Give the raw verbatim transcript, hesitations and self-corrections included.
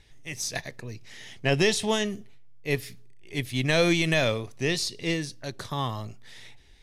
Exactly. Now this one, if if you know, you know, this is a Kong.